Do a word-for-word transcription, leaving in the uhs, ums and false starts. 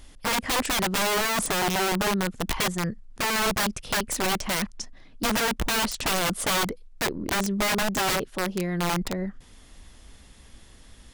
In the country of the violin in the room of the peasant, the well-baked cakes were attacked. Even the poorest child said, "It is really delightful here in winter."